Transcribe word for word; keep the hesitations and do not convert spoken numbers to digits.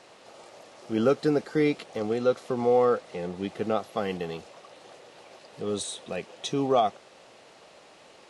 We looked in the creek and we looked for more and we could not find any. It was like two rock